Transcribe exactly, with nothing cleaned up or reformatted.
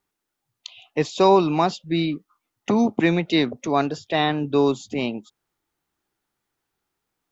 A soul must be too primitive to understand those things.